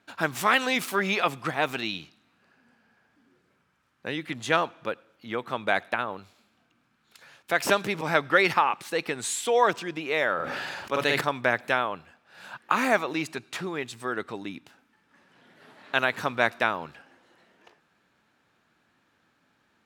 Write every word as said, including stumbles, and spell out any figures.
I'm finally free of gravity. Now you can jump, but you'll come back down. In fact, some people have great hops. They can soar through the air, but, but they, they come back down. I have at least a two-inch vertical leap, and I come back down.